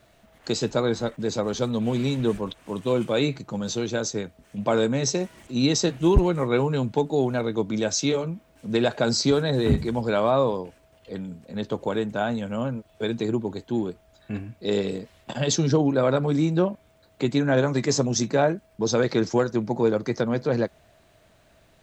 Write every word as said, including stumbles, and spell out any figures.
que se está desarrollando muy lindo por, por todo el país, que comenzó ya hace un par de meses. Y ese tour, bueno, reúne un poco una recopilación de las canciones de, que hemos grabado en, en estos cuarenta años, ¿no? En diferentes grupos que estuve. Uh-huh. Eh, es un show, la verdad, muy lindo, que tiene una gran riqueza musical. Vos sabés que el fuerte un poco de la orquesta nuestra es la